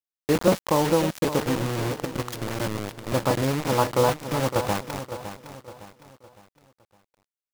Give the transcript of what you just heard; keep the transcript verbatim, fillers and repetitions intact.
Es de coure un certa minuts aproximadament, depenent de la classe de patata.